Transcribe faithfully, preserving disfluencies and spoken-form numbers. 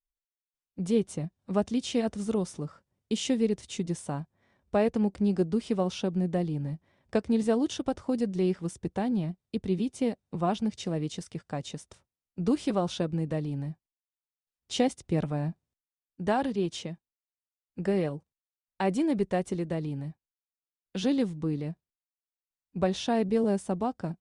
Дети, в отличие от взрослых, еще верят в чудеса, поэтому книга «Духи волшебной долины» как нельзя лучше подходит для их воспитания и привития важных человеческих качеств. Духи волшебной долины. Часть первая. Дар речи. Гаэл. Один обитатель долины. Жили-в-были. Большая белая собака